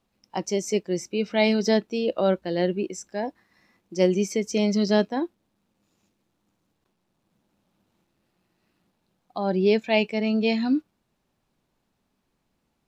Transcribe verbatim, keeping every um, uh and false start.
अच्छे से crispy fry हो जाती और कलर भी इसका जल्दी से चेंज हो जाता। और ये फ्राई करेंगे हम